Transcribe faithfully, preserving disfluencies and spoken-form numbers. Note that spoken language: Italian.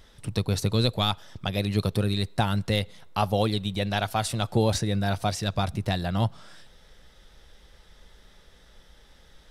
tutte queste cose qua, magari il giocatore dilettante ha voglia di, di andare a farsi una corsa, di andare a farsi la partitella, no?